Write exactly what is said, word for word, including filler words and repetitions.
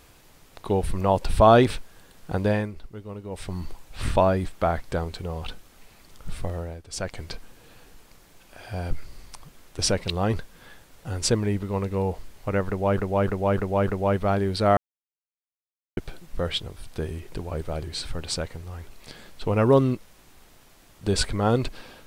go from naught to five, and then we're going to go from five back down to naught for uh, the second um, the second line. And similarly we're going to go whatever the y, the y, the y, the y, the y values are, version of the, the y values for the second line. So when I run this command,